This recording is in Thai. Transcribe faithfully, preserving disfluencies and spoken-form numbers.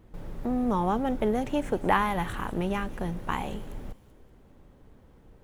หมอว่ามันเป็นเรื่องที่ฝึกได้แหละค่ะไม่ยากเกินไป